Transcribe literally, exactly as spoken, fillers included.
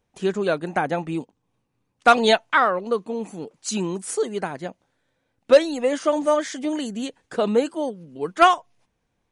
提出要跟大江比武。当年二龙的功夫仅次于大江，本以为双方势均力敌，可没过五招，